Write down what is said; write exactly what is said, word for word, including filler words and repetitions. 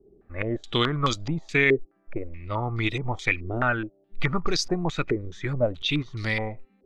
En esto Él nos dice que no miremos el mal, que no prestemos atención al chisme,